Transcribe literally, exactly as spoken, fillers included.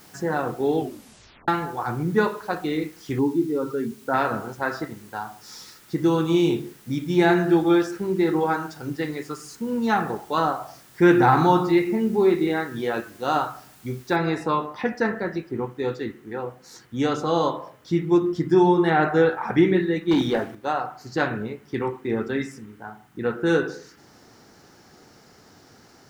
자세하고 가장 완벽하게 기록이 되어져 있다라는 사실입니다. 기드온이 미디안족을 상대로 한 전쟁에서 승리한 것과 그 나머지 행보에 대한 이야기가 육 장에서 팔 장까지 기록되어져 있고요. 이어서 기드온의 아들 아비멜렉의 이야기가 구 장에 기록되어져 있습니다. 이렇듯